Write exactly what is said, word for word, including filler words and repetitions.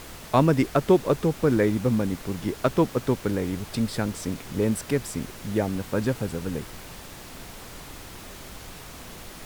ꯑꯃꯗꯤ ꯑꯇꯣꯞ ꯑꯇꯣꯞꯄ ꯂꯩꯔꯤꯕ ꯃꯅꯤꯄꯨꯔꯒꯤ ꯑꯇꯣꯞ ꯑꯇꯣꯞꯄ ꯂꯩꯔꯤꯕ ꯆꯤꯡꯁꯥꯡꯁꯤꯡ ꯂꯦꯟꯁ꯭ꯀꯦꯞꯁꯤꯡ ꯌꯥꯝꯅ ꯐꯖ ꯐꯖꯕ ꯂꯩ꯫